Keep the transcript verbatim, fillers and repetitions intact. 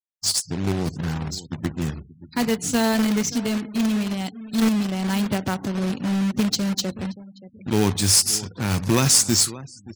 the Lord now as we begin. Haideți să ne deschidem inimile, inimile înaintea Tatălui în timp ce începem. Lord, just uh, bless this